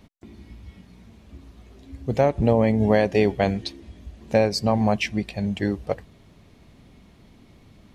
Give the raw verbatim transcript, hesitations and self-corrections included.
Without knowing where they went, there's not much we can do but